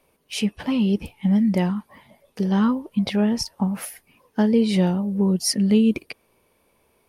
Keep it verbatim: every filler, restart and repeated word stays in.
She played Amanda, the love interest of Elijah Wood's lead character.